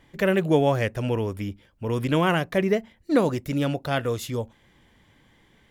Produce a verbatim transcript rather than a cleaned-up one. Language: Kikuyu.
kana nĩguo wohete mũrũthi. Mũrũthi nĩ warakarire no ũgĩtinia mũkanda ũcio.